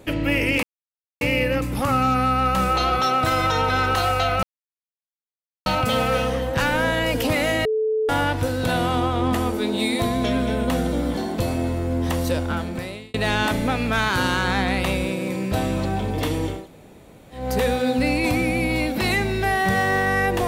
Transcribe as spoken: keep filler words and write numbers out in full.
been apart. I can't stop loving you, so I made up my mind to leave.